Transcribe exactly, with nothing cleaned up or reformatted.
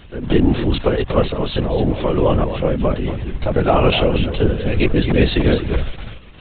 den Fußball etwas aus den Augen verloren habe, weil die tabellarischer und äh, ergebnismäßiger